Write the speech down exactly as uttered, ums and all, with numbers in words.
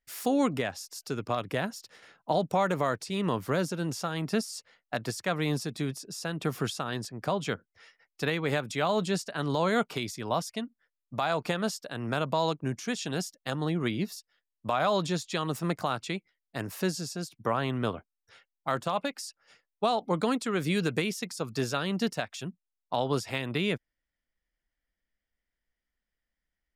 four guests to the podcast, all part of our team of resident scientists at Discovery Institute's Center for Science and Culture. Today we have geologist and lawyer Casey Luskin, biochemist and metabolic nutritionist Emily Reeves, biologist Jonathan McClatchy, and physicist Brian Miller. Our topics? Well, we're going to review the basics of design detection, always handy if